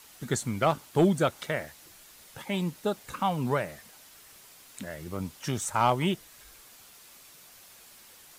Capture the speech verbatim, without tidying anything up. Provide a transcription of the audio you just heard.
읽겠습니다. Doja Cat, Paint the Town Red. 네, 이번 주 사 위